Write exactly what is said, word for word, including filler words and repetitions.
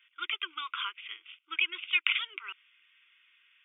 Look at the Wilcoxes. Look at Mister Pembroke.